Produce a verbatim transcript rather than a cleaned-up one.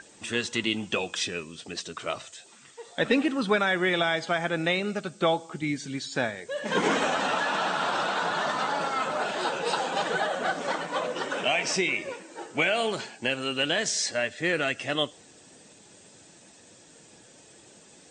Interested in dog shows, Mister Croft? I think it was when I realized I had a name that a dog could easily say. I see. Well, nevertheless, I fear I cannot